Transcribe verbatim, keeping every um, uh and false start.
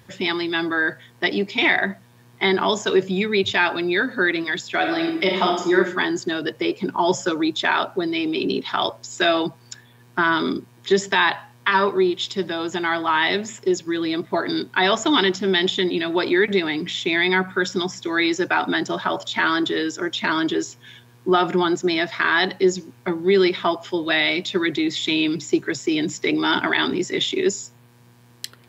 family member that you care. And also, if you reach out when you're hurting or struggling, it helps your friends know that they can also reach out when they may need help. So um, just that outreach to those in our lives is really important. I also wanted to mention, you know, what you're doing, sharing our personal stories about mental health challenges or challenges loved ones may have had is a really helpful way to reduce shame, secrecy, and stigma around these issues.